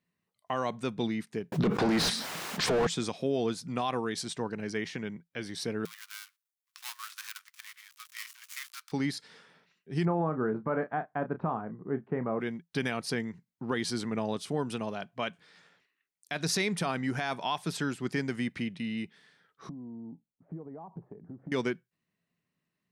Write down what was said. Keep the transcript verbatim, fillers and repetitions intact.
are of the belief that the police force as a whole is not a racist organization. And as you said earlier, police, he no longer is, but at, at the time it came out in denouncing racism in all its forms and all that. But at the same time, you have officers within the V P D who feel the opposite, who feel that